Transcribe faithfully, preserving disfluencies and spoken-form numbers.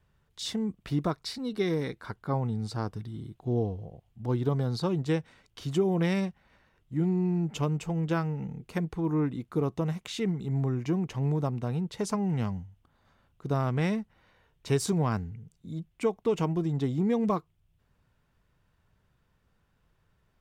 친, 비박 친이계에 가까운 인사들이고 뭐 이러면서 이제 기존의 윤 전 총장 캠프를 이끌었던 핵심 인물 중 정무 담당인 최성령, 그 다음에 재승환, 이쪽도 전부 이제 이명박